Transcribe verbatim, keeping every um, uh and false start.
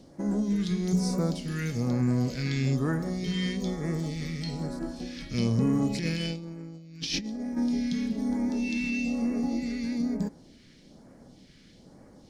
With such rhythm and grace, who can she?